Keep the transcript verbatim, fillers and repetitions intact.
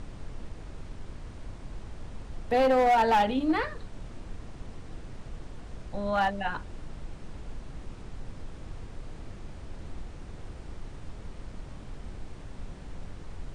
Pero a la harina o a la...